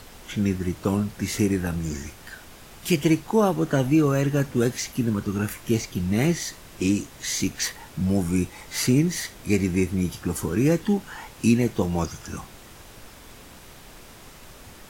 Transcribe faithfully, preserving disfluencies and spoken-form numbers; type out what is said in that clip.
συνειδητών της Irida Music. Κεντρικό από τα δύο έργα του έξι κινηματογραφικές σκηνές ή Six Movie Scenes για τη διεθνή κυκλοφορία του είναι το ομότιτλο.